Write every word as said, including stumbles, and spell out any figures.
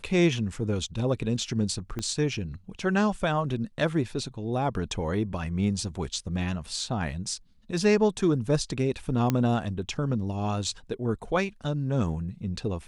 occasion for those delicate instruments of precision which are now found in every physical laboratory by means of which the man of science is able to investigate phenomena and determine laws that were quite unknown until a